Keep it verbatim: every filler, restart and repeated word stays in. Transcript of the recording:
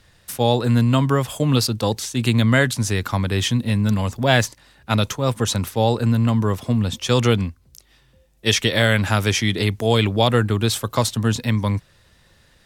fall in the number of homeless adults seeking emergency accommodation in the northwest, and a twelve percent fall in the number of homeless children. Uisce Éireann have issued a boil water notice for customers in Bun.